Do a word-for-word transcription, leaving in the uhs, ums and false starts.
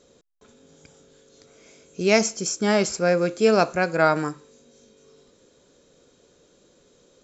я стесняюсь своего тела программа